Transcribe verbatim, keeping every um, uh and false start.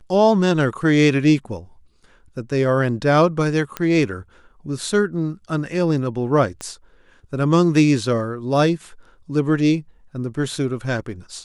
all men are created equal, that they are endowed by their Creator with certain unalienable rights, that among these are life, liberty, and the pursuit of happiness.